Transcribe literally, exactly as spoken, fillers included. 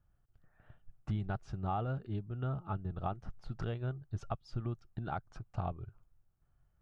Die nationale Ebene an den Rand zu drängen, ist absolut inakzeptabel.